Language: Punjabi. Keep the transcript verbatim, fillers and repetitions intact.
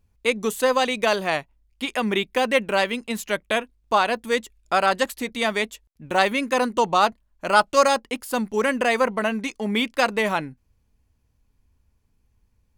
ਇਹ ਗੁੱਸੇ ਵਾਲੀ ਗੱਲ ਹੈ ਕਿ ਅਮਰੀਕਾ ਦੇ ਡਰਾਈਵਿੰਗ ਇੰਸਟ੍ਰਕਟਰ ਭਾਰਤ ਵਿੱਚ ਅਰਾਜਕ ਸਥਿਤੀਆਂ ਵਿੱਚ ਡਰਾਈਵਿੰਗ ਕਰਨ ਤੋਂ ਬਾਅਦ ਰਾਤੋ ਰਾਤ ਇੱਕ ਸੰਪੂਰਨ ਡਰਾਈਵਰ ਬਣਨ ਦੀ ਉਮੀਦ ਕਰਦੇ ਹਨ।